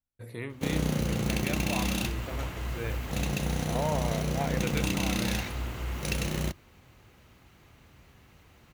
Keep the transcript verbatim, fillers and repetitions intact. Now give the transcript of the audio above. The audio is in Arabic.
كريم بيه كان نجاحه عمل تمن أجزاء. اه لا. انت تسمع ولا ايه؟